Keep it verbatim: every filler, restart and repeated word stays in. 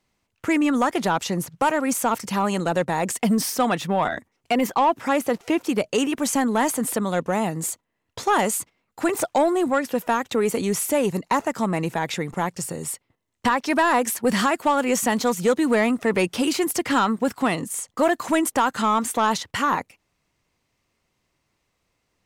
premium luggage options, buttery soft Italian leather bags, and so much more. And is all priced at fifty to eighty percent less than similar brands. Plus, Quince only works with factories that use safe and ethical manufacturing practices. Pack your bags with high-quality essentials you'll be wearing for vacations to come with Quince. Go to quince dot com slash pack